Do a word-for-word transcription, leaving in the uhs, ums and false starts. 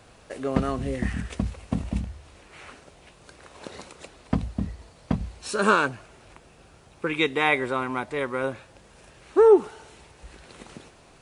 going on here. Son, pretty good daggers on him right there, brother. Whew.